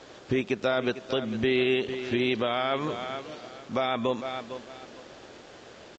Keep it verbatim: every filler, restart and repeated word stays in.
في كتاب الطب في باب باب